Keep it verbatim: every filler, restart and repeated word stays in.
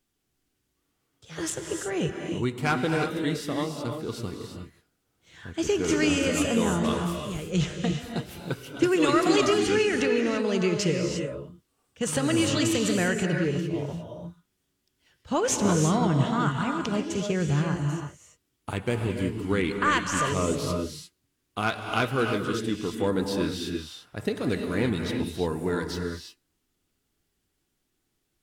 Yeah, this would be great. Are we capping out three songs? That feels like it. I think three is enough. Yeah, yeah. Do we normally do three or do we normally do two? Because someone usually sings America the Beautiful. Post Malone, huh? I would like to hear that. I bet he'll do great. Absolutely. Because I, I've heard him just do performances, I think on the Grammys before, where it's